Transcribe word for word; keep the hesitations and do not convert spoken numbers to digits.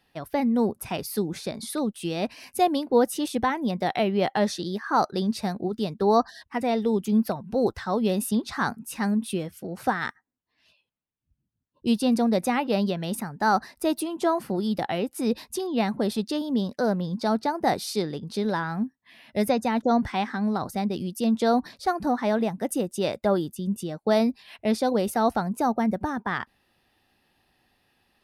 有愤怒才速审速决。在民国七十八年的二月二十一号凌晨五点多，他在陆军总部桃园刑场枪决伏法。于建中的家人也没想到，在军中服役的儿子竟然会是这一名恶名昭彰的适龄之郎。而在家中排行老三的于建中，上头还有两个姐姐都已经结婚，而身为消防教官的爸爸